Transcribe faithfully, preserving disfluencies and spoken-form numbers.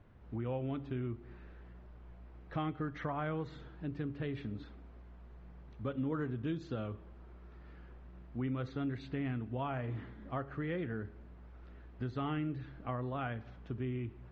We all want to conquer trials and temptations. But in order to do so, we must understand why our Creator designed our life to be